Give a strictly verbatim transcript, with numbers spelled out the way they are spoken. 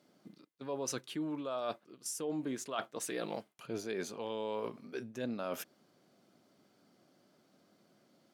Det var bara så coola zombie-slaktarscener. Precis, och denna